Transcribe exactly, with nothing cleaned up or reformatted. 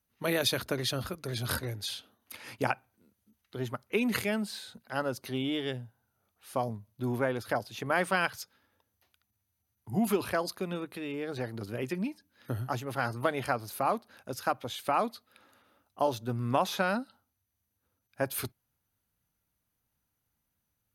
Maar jij zegt, er is een, er is een grens. Ja, er is maar één grens aan het creëren van de hoeveelheid geld. Als je mij vraagt, hoeveel geld kunnen we creëren? Zeg ik, dat weet ik niet. Uh-huh. Als je me vraagt, wanneer gaat het fout? Het gaat pas fout als de massa het vertrouwen